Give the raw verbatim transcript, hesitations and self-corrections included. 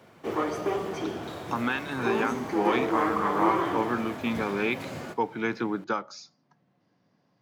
A man and a young boy are on a rock overlooking a lake populated with ducks.